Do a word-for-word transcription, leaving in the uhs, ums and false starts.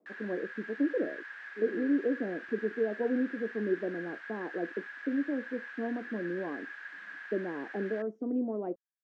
black and white as people think it is. It really isn't to just be like, well, we need to just remove them and that's that. Like, it's, things are just so much more nuanced than that. And there are so many more like